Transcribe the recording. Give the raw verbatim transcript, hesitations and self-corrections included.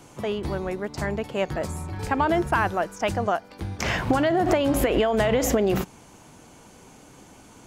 When we return to campus. Come on inside, let's take a look. One of the things that you'll notice when you